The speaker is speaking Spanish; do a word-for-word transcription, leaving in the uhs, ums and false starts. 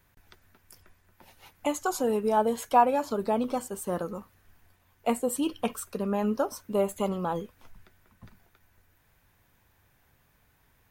Esto se debió a descargas orgánicas de cerdo, es decir excrementos de este animal.